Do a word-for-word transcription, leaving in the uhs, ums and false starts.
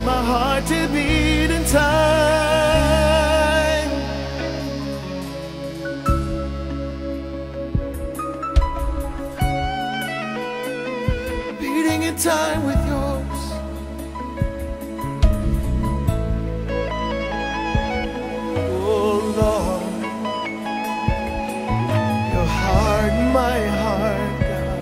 my heart to beat in time. Beating in time with yours. Oh Lord, your heart, my heart.